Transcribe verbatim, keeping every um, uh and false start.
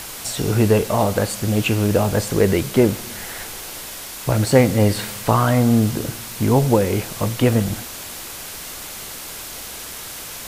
to who they are. That's the nature of who they are. That's the way they give. What I'm saying is, find your way of giving.